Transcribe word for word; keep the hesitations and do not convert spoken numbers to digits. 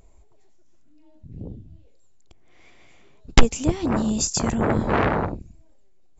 петля нестерова